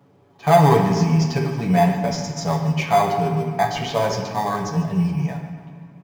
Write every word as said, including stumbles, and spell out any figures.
Thyroid disease typically manifests itself in childhood with exercise intolerance and anemia.